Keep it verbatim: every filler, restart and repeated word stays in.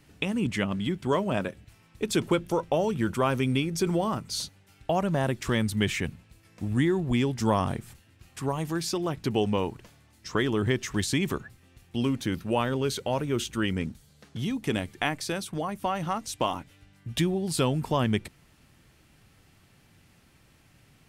any job you throw at it. It's equipped for all your driving needs and wants. Automatic transmission, rear-wheel drive, driver selectable mode, trailer hitch receiver, Bluetooth wireless audio streaming, Uconnect access Wi-Fi hotspot, dual zone climate